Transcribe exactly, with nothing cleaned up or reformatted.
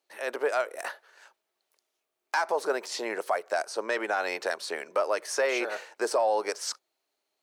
it, uh, Apple's going to continue to fight that, so maybe not anytime soon. But like, say sure. this all gets